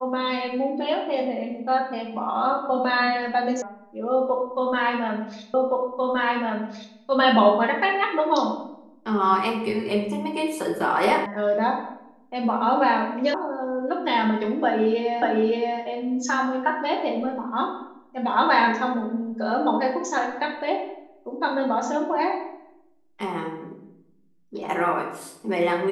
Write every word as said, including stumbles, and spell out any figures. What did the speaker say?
Phô mai em muốn béo thêm thì em có thể bỏ phô mai parmesan, kiểu phô, phô mai mà phô, phô, phô mai mà phô mai bột mà nó cắt ngắt đúng không? Ờ, em kiểu em thích mấy cái sợi sợi á. Ừ đó, em bỏ vào nhớ ờ, lúc nào mà chuẩn bị bị em xong em tắt bếp thì em mới bỏ. Em bỏ vào xong một cỡ một hai phút sau em tắt bếp, cũng không nên bỏ sớm quá. À, dạ rồi. Vậy là